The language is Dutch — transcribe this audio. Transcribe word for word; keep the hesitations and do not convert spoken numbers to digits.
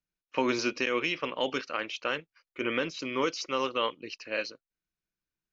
Volgens de theorie van Albert Einstein kunnen mensen nooit sneller dan het licht reizen.